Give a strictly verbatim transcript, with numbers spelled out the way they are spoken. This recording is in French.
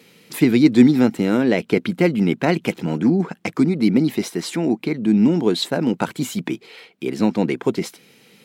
Février deux mille vingt et un, la capitale du Népal, Katmandou, a connu des manifestations auxquelles de nombreuses femmes ont participé et elles entendaient protester.